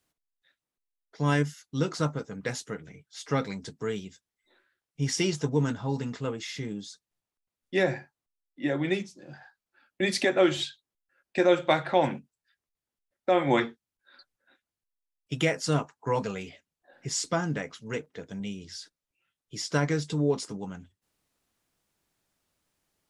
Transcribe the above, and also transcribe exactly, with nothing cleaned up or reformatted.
Clive looks up at them desperately, struggling to breathe. He sees the woman holding Chloe's shoes. Yeah, yeah, we need we need to get those get those back on, don't we? He gets up groggily, his spandex ripped at the knees. He staggers towards the woman.